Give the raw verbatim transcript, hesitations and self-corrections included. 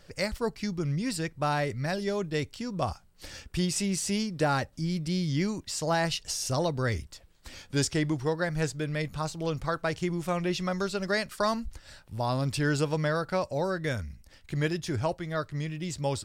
Afro-Cuban music by Melio de Cuba. pcc.edu slash celebrate. This K B O O program has been made possible in part by K B O O Foundation members and a grant from Volunteers of America, Oregon, committed to helping our community's most